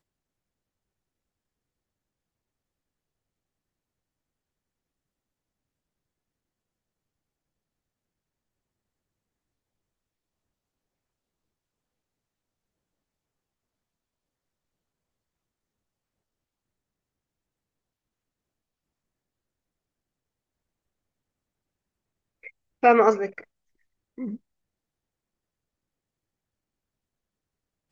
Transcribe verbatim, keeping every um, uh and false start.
فاهمة قصدك.